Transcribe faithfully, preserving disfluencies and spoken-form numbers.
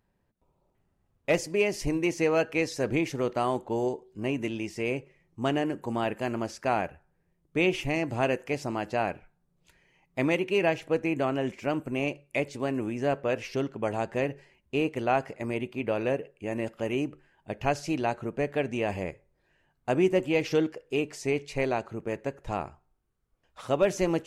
SBS Hindi सेवा के सभी श्रोताओं को नई दिल्ली से मनन कुमार का नमस्कार। पेश हैं भारत के समाचार। अमेरिकी राष्ट्रपति डोनाल्ड ट्रंप ने एच वन वीज़ा पर शुल्क बढ़ाकर एक लाख अमेरिकी डॉलर यानी करीब अट्ठासी लाख रुपए कर दिया है। अभी तक यह शुल्क एक से छह लाख रुपए तक था। खबर से